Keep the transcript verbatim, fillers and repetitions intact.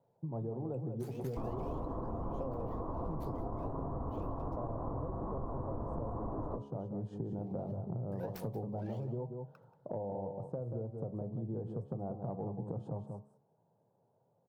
Magyarul ez egy jó kérdés. A szerződésbiztonság, és én ebben vastagon benne vagyok. A, a szerző egyszer megírja, és aztán eltávolodik a sav.